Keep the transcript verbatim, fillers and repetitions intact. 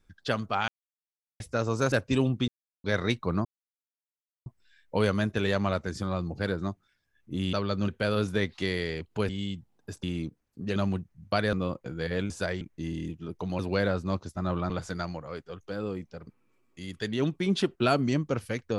champán, estas, o sea, se tira un pinche que rico, ¿no? Obviamente le llama la atención a las mujeres, ¿no? Y hablando el pedo es de que, pues, y, y llenó varias ¿no? de él ahí, y como las güeras, ¿no? Que están hablando, las enamoró y todo el pedo, y, y tenía un pinche plan bien perfecto.